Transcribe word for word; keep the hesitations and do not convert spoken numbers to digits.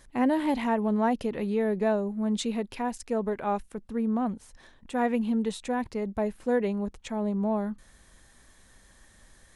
Anna had had one like it a year ago when she had cast Gilbert off for three months, driving him distracted by flirting with Charlie Moore.